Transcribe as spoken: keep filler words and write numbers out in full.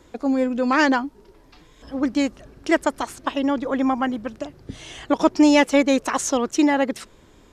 راكم يولدوا معانا. ولدي ثلاثة تاع الصباح ينوض يقول لي ماما راني بردان. القطنيات هذا يتعصروا تينا راقد